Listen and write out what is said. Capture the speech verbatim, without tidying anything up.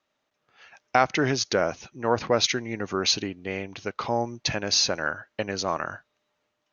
After his death, Northwestern University named the Combe Tennis Center in his honor.